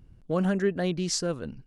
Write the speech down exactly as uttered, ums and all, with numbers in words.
one hundred ninety-seven.